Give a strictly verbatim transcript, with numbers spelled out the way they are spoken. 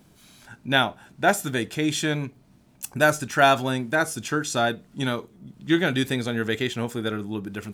Now, that's the vacation. That's the traveling. That's the church side. You know, you're going to do things on your vacation, hopefully, that are a little bit different